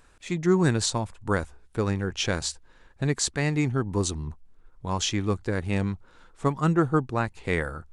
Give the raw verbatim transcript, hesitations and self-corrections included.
She drew in a soft breath, filling her chest and expanding her bosom, while she looked at him from under her black hair.